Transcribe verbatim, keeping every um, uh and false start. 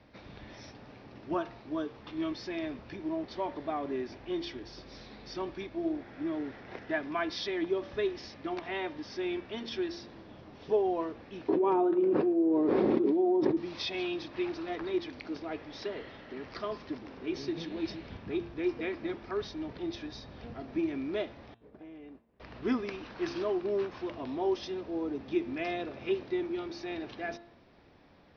what what you know what I'm saying people don't talk about is interest. Some people, you know, that might share your face don't have the same interest for equality or the laws to be changed and things of that nature, because like you said, they're comfortable. They situation, they they their, their personal interests are being met, and really is no room for emotion or to get mad or hate them, you know what I'm saying, if that's